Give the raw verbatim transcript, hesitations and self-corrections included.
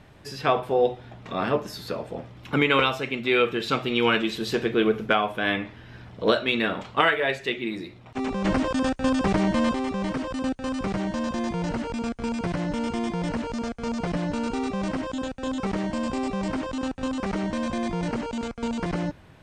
this is helpful. Uh, I hope this was helpful. Let me know what else I can do. If there's something you want to do specifically with the Baofeng, let me know. Alright guys, take it easy.